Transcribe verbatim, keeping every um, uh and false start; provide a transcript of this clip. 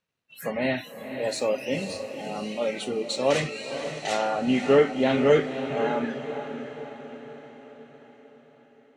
from our, our side of things. Um, I think it's really exciting. Uh, new group, young group. Um,